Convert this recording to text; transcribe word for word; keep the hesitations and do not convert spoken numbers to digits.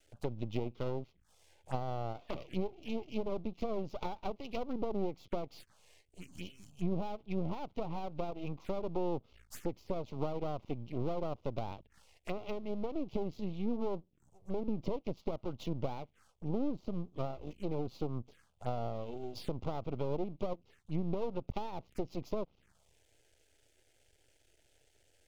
of the J Cove. Uh, you, you, you know, because I, I think everybody expects you have you have to have that incredible success right off the right off the bat, and, and in many cases you will maybe take a step or two back, lose some uh, you know some uh, some profitability, but you know the path to success.